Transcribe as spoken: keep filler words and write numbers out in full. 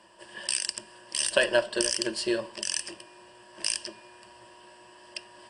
tight enough to keep it sealed.